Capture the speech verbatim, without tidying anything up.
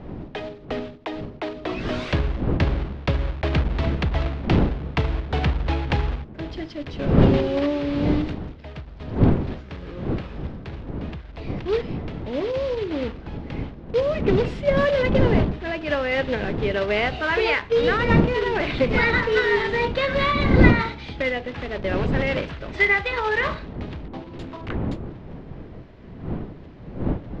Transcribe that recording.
Cucu. Uy, oh. Uy, qué emoción, no la quiero ver, no la quiero ver, no la quiero ver todavía, no la quiero ver. Mamá, hay que verla. Espérate, espérate, vamos a leer esto. ¿Será de oro?